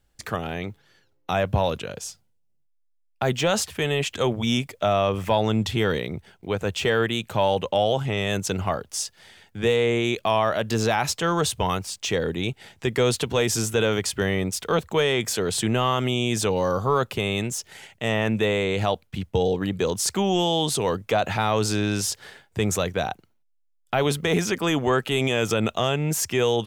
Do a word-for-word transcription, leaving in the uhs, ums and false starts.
crying. I apologize. I just finished a week of volunteering with a charity called All Hands and Hearts. They are a disaster response charity that goes to places that have experienced earthquakes or tsunamis or hurricanes, and they help people rebuild schools or gut houses, things like that. I was basically working as an unskilled